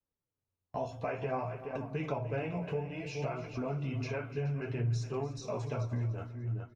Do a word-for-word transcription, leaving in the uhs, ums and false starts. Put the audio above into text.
Auch bei der The Bigger Bang Tournee stand Blondie Chaplin mit den Stones auf der Bühne.